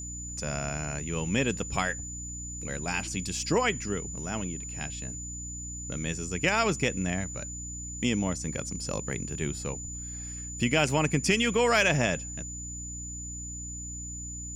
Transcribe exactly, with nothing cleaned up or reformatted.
But, uh, you omitted the part where Lashley destroyed Drew, allowing you to cash in. But Miz is like, yeah, I was getting there, but me and Morrison got some celebrating to do, so if you guys want to continue, go right ahead.